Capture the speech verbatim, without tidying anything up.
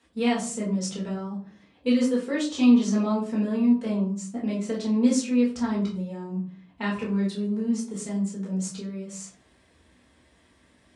Yes, said Mister Bell, it is the first changes among familiar things that make such a mystery of time to the young. Afterwards we lose the sense of the mysterious.